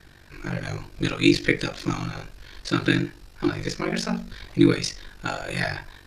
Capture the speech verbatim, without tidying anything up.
I don't know, Middle East picked up the phone on something. I'm like, this Microsoft? Anyways, uh, yeah,